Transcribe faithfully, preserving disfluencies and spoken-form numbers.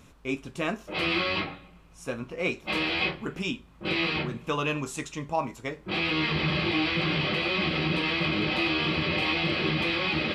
eighth to tenth, seventh to eighth. Repeat. We're going to fill it in with six string palm mutes, okay?